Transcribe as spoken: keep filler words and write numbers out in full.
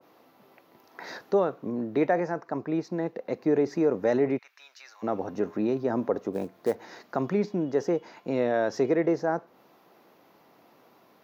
तो डेटा के साथ कंप्लीटनेस, एक्यूरेसी और वैलिडिटी तीन चीज़ होना बहुत ज़रूरी है, ये हम पढ़ चुके हैं। कंप्लीट जैसे सिक्योरिटी के साथ